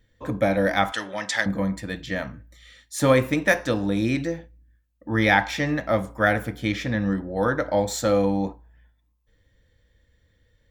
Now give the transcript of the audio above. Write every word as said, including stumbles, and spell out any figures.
better after one time going to the gym. So I think that delayed reaction of gratification and reward also